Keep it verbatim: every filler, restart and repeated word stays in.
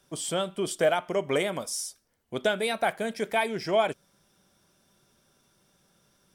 O Santos terá problemas. O também atacante Caio Jorge